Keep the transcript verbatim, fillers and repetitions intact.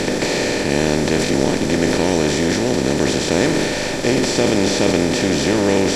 And if you want to give me a call, as usual, the number's the same, eight seven seven, two zero